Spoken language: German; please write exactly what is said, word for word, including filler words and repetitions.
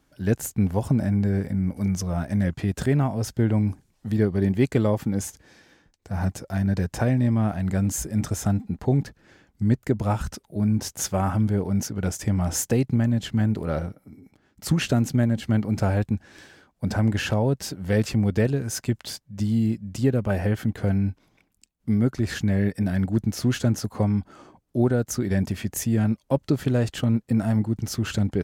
letzten Wochenende in unserer N L P-Trainerausbildung wieder über den Weg gelaufen ist. Da hat einer der Teilnehmer einen ganz interessanten Punkt mitgebracht, und zwar haben wir uns über das Thema State Management oder Zustandsmanagement unterhalten und haben geschaut, welche Modelle es gibt, die dir dabei helfen können, möglichst schnell in einen guten Zustand zu kommen oder zu identifizieren, ob du vielleicht schon in einem guten Zustand bist.